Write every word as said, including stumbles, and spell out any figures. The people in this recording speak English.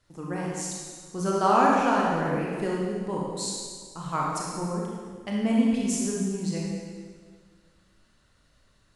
The rest was a large library filled with books, a harpsichord, and many pieces of music.